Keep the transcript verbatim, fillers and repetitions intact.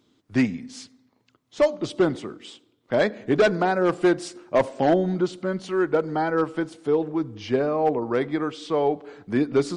these. Soap dispensers. Okay? It doesn't matter if it's a foam dispenser. It doesn't matter if it's filled with gel or regular soap. This is